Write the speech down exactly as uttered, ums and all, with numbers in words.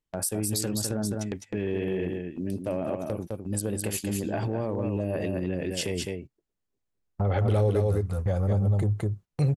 على سبيل المثال مثلا بتحب ان انت اكتر بالنسبه للكافيين القهوه ولا ال- الشاي؟ انا بحب القهوه جدا، يعني انا ممكن